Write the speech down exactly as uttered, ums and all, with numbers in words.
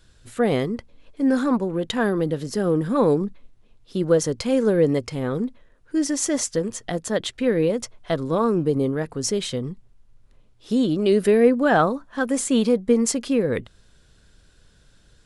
friend, in the humble retirement of his own home. He was a tailor in the town, whose assistance at such periods had long been in requisition. He knew very well how the seat had been secured.